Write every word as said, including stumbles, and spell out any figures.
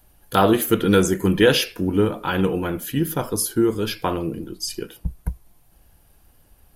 Dadurch wird in der Sekundärspule eine um ein Vielfaches höhere Spannung induziert.